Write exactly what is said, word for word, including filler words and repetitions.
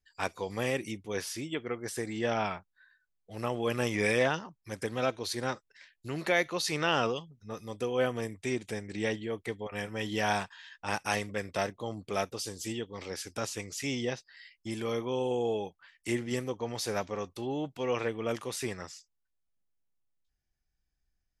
a comer y pues sí, yo creo que sería una buena idea meterme a la cocina. Nunca he cocinado, no, no te voy a mentir, tendría yo que ponerme ya a, a inventar con platos sencillos, con recetas sencillas y luego ir viendo cómo se da. Pero tú por lo regular cocinas.